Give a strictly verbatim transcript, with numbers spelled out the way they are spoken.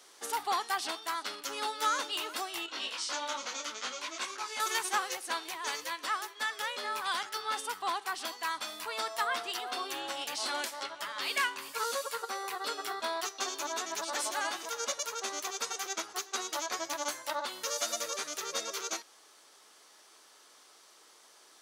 să pot ajuta eu mami voinișor. Cum eu lăsat viața mea, na na na na na, numai să pot ajuta eu tati voinișor. Hai da!